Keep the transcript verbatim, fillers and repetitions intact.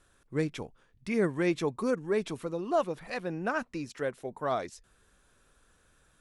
Rachel, dear Rachel, good Rachel, for the love of heaven, not these dreadful cries.